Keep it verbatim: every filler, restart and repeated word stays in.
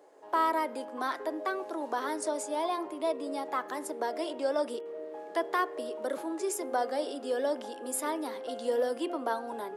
paradigma tentang perubahan sosial yang tidak dinyatakan sebagai ideologi, tetapi berfungsi sebagai ideologi, misalnya ideologi pembangunan.